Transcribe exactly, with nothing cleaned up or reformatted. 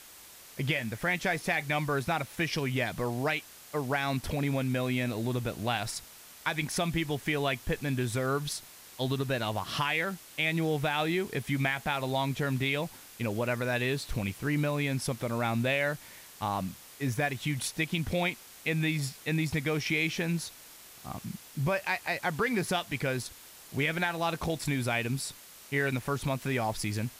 Again, the franchise tag number is not official yet, but right around twenty-one million, a little bit less. I think some people feel like Pittman deserves a little bit of a higher annual value if you map out a long-term deal. You know, whatever that is, twenty-three million, something around there. Um, is that a huge sticking point in these in these negotiations? Um, but I, I bring this up because we haven't had a lot of Colts news items here in the first month of the offseason.